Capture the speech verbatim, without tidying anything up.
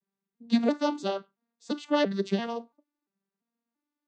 Give it a thumbs up, subscribe to the channel.